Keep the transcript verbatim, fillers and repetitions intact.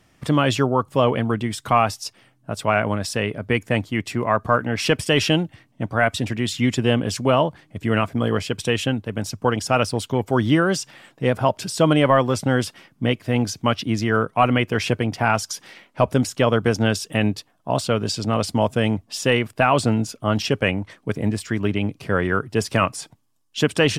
optimize your workflow and reduce costs. That's why I want to say a big thank you to our partner, ShipStation, and perhaps introduce you to them as well. If you are not familiar with ShipStation, they've been supporting Side Hustle School for years. They have helped so many of our listeners make things much easier, automate their shipping tasks, help them scale their business, and also, this is not a small thing, save thousands on shipping with industry-leading carrier discounts. ShipStation